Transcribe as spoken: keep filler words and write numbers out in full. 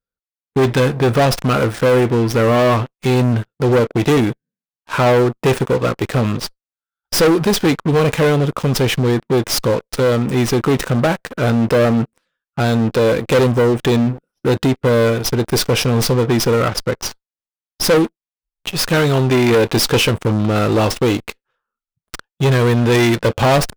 with the, the vast amount of variables there are in the work we do, how difficult that becomes. So this week we want to carry on the conversation with, with Scott. Um, he's agreed to come back and um, and uh, get involved in the deeper sort of discussion on some of these other aspects. So just carrying on the uh, discussion from uh, last week, you know, in the, the past